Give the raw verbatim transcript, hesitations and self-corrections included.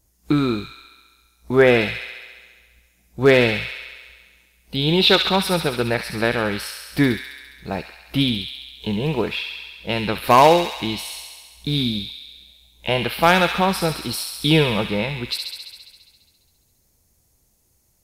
U, we, we. The initial consonant of the next letter is D, like D in English, and the vowel is E, and the final consonant is yun again, which